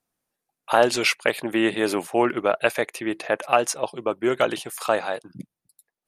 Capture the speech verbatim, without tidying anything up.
Also sprechen wir hier sowohl über Effektivität als auch über bürgerliche Freiheiten.